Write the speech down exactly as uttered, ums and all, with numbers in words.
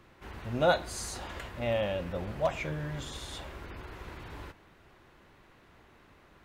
the nuts and the washers.